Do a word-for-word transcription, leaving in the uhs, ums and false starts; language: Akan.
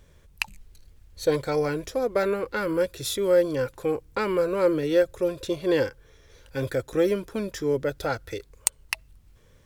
Sanka wanto aba no ama Kisiwa nyako ama no ameye krontihene a anka kroyi mpuntuo beto ape.